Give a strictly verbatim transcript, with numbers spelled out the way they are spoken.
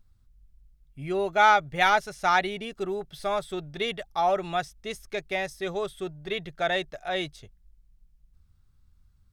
योगाभ्यास शारीरिक रूपसँ सुदृढ़ आओर मस्तिष्ककेँ सेहो सुदृढ़ करैत अछि।